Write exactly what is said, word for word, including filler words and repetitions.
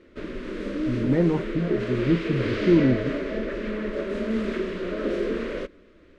Il mène ensuite des études de théologie.